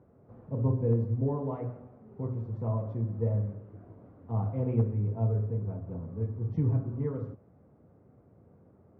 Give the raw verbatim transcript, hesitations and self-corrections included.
a book that is more like Fortress of Solitude than uh, any of the other things I've done. The, the two have the nearest